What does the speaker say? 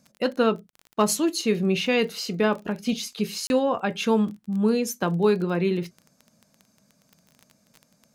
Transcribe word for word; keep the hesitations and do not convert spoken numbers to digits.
Это, по сути, вмещает в себя практически всё, о чём мы с тобой говорили в